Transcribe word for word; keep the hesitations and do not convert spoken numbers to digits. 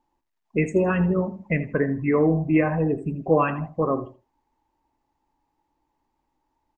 Ese año emprendió un viaje de cinco años por Australia.